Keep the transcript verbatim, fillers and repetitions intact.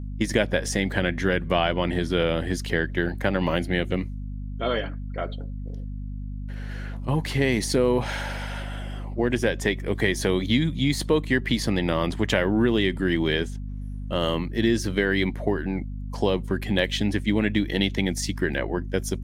he's got that same kind of dread vibe on his uh his character. Kind of reminds me of him. Oh yeah, gotcha. Okay, so where does that take? Okay, so you you spoke your piece on the Nons, which I really agree with. Um, it is a very important club for connections. If you want to do anything in Secret Network, that's a